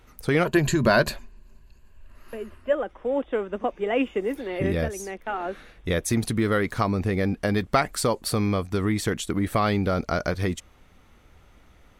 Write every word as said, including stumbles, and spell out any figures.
So you're not doing too bad. But it's still a quarter of the population, isn't it, who's yes. selling their cars? Yeah, it seems to be a very common thing, and, and it backs up some of the research that we find on, at H.